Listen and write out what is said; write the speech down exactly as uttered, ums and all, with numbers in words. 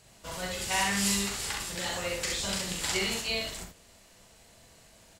Don't let your pattern move, and that way if there's something you didn't get,